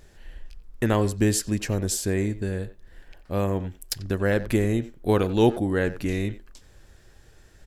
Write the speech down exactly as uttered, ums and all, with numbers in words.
And I was basically trying to say that um, the rap game, or the local rap game,